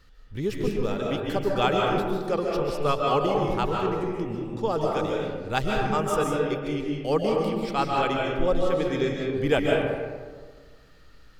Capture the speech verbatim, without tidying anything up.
বৃহস্পতিবার বিখ্যাত গাড়ি প্রস্তুতকারক সংস্থা অডির ভারতে নিযুক্ত মুখ্য আধিকারিক রাহিম আনসারি একটি অডি কিউ সাত গাড়ি উপহার হিসেবে দিলেন বিরাটকে।